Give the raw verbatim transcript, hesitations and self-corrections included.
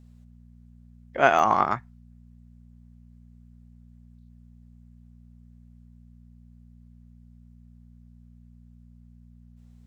ก็อ๋อ